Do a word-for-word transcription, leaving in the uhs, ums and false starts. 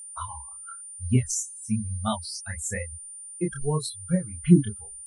Ah, yes, Singing Mouse, I said. It was very beautiful.